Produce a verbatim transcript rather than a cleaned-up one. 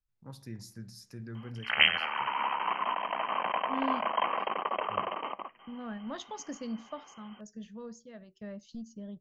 Non, c'était c'était- c'était de bonnes expériences. Hmm. Ouais. Ouais. Moi, je pense que c'est une force, hein, parce que je vois aussi avec euh, F X et Eric